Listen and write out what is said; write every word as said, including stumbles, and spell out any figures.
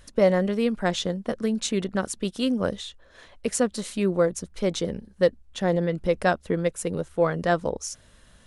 been under the impression that Ling Chu did not speak English, except a few words of Pidgin that Chinamen pick up through mixing with foreign devils.